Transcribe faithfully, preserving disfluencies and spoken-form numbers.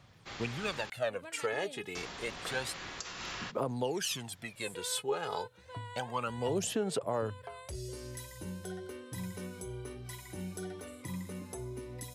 When you have that kind of tragedy, it just, emotions begin to swell. And when emotions are